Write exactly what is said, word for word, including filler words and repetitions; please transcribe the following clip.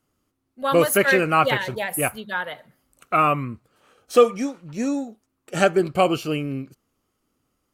One Both was fiction for, and nonfiction. Yeah, yes, yeah. You got it. Um, so you you have been publishing